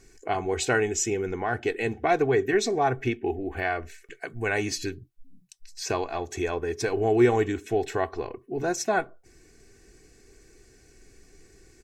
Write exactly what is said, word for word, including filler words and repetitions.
Um, we're starting to see them in the market. And by the way, there's a lot of people who have, when I used to sell L T L, they'd say, well, we only do full truckload. Well, that's not